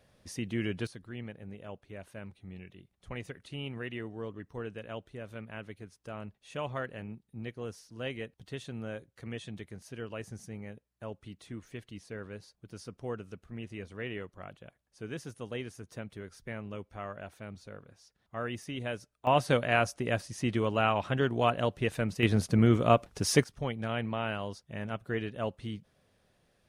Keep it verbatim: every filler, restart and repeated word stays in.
See, due to disagreement in the L P F M community. twenty thirteen, Radio World reported that L P F M advocates Don Shellhart and Nicholas Leggett petitioned the commission to consider licensing an L P two fifty service with the support of the Prometheus Radio Project. So this is the latest attempt to expand low-power F M service. R E C has also asked the F C C to allow one hundred watt L P F M stations to move up to six point nine miles and upgraded L P